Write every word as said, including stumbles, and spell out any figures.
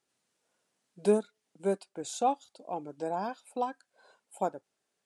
Der wurdt besocht om it draachvlak foar de